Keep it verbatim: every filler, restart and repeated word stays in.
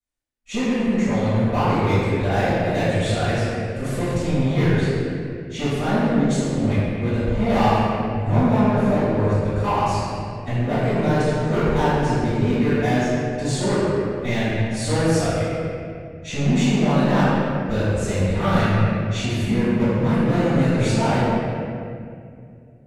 She'd been controlling her body weight through diet and exercise for fifteen years. She had finally reached the point where the payoff no longer felt worth the cost, and recognized her patterns of behavior as disorder and soul-sucking. She knew she wanted out, but at the same time, she feared what might lay on the other side.